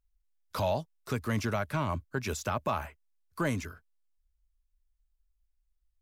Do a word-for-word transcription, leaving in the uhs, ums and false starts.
Call, click Grainger dot com, or just stop by. Grainger.